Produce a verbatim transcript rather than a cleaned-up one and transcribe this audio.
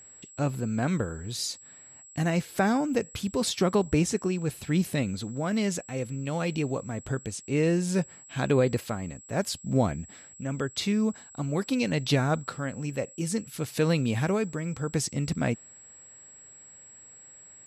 of the members. And I found that people struggle basically with three things. One is, I have no idea what my purpose is. How do I define it? That's one. Number two, I'm working in a job currently that isn't fulfilling me. How do I bring purpose into my